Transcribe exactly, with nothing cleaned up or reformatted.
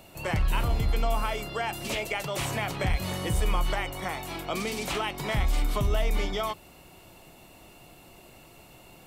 I don't even know how he rap, he ain't got no snapback. It's in my backpack, a mini black Mac, filet mignon.